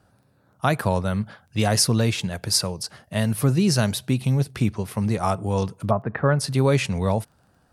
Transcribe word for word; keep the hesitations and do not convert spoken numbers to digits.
I call them the isolation episodes, and for these I'm speaking with people from the art world about the current situation we're all